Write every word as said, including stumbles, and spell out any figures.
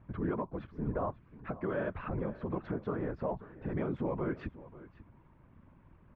돌려받고 싶습니다. 학교의 방역 소독 철저히 해서 대면 수업을 집